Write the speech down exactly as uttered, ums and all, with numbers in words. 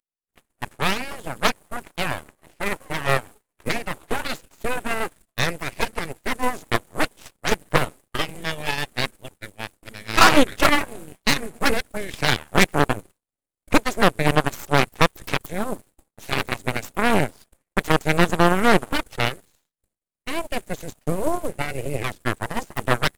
It was a record year for Sheriff made of polished silver and the head and feathers of rich red gold. I knew that that would be happening. By Jove! And when it we shall, right, Robin? Could this not be another sly plot to catch you? Besides as many spies, which are things of our own, perchance. And if this is true, then he has offered us a direct